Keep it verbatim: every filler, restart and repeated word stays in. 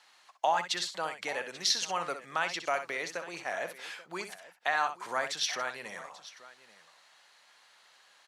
I just don't get it. And this is one of the major bugbears that we have with our great Australian airline.